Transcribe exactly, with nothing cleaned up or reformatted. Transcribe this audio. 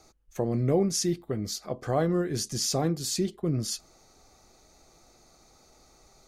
From a known sequence, a primer is designed to sequence